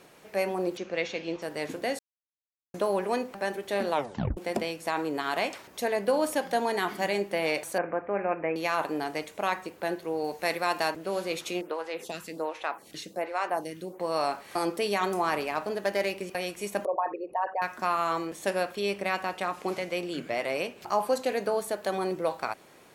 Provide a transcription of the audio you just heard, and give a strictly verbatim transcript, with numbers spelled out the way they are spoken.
pe municipiul reședință de județ, două luni pentru celelalte de examinare. Cele două săptămâni aferente sărbătorilor de iarnă, deci practic pentru perioada douăzeci și cinci, douăzeci și șase, douăzeci și șapte și perioada de după întâi ianuarie, având în vedere că există probabilitatea ca să fie creată acea punte de libere, au fost cele două săptămâni blocate.